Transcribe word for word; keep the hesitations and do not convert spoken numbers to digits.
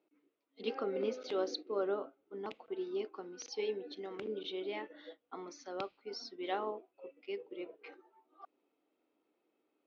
ariko Minisitiri wa Siporo unakuriye Komisiyo y'imikino muri Nigeria amusaba kwisubiraho ku bwegure bwe